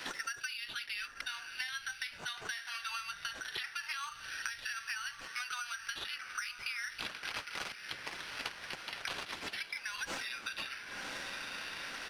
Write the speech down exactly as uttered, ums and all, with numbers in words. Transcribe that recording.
because that's what I usually do. So now that the face's all set, I'm going with this Jackman Hill eyeshadow palette. I'm going with the shade right here. Pick your nose too, but